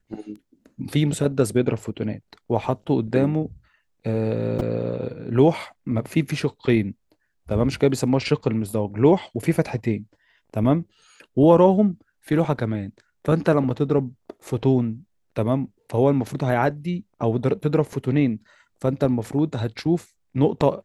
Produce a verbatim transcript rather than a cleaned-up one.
مم. في مسدس بيضرب فوتونات، وحطه مم. قدامه آه، لوح م- في في شقين، تمام، مش كده بيسموها الشق المزدوج، لوح وفي فتحتين، تمام، ووراهم في لوحة كمان. فانت لما تضرب فوتون، تمام، فهو المفروض هيعدي، او در- تضرب فوتونين، فانت المفروض هتشوف نقطة